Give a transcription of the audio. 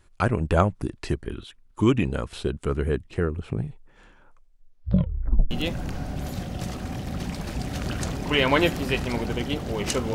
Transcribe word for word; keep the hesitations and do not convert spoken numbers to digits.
"I don't doubt the tip is good enough," said Featherhead carelessly. Блин, монетки взять не могу, ты прикинь? Ой, еще двое.